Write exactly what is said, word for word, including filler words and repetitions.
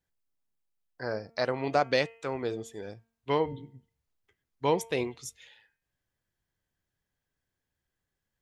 É, era um mundo abertão mesmo, assim, né? Bom, bons tempos.